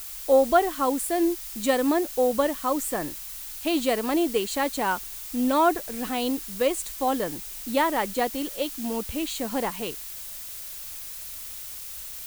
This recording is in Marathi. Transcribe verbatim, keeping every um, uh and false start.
ओबरहाउसन जर्मन ओबरहाउसन हे जर्मनी देशाच्या नोर्डऱ्हाइन वेस्टफॉलन या राज्यातील एक मोठे शहर आहे.